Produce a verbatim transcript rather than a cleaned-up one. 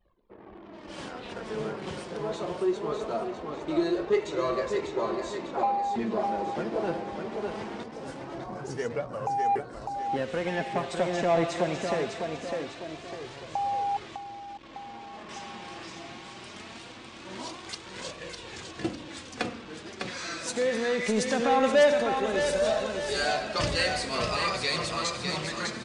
What's up, police monster? You get a picture, I'll get six points. Six points. You're blackmailed. When you got a... When you got a... He's getting blackmailed. He's getting blackmailed. Yeah, bring in the Foxtrot Charlie twenty-two. twenty-two. twenty-two. Excuse me, can you step out of the vehicle, please? Yeah, got games tomorrow. I've got a game tomorrow.